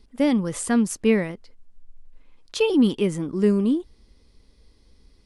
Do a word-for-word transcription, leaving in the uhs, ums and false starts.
Then with some spirit, "Jamie isn't loony."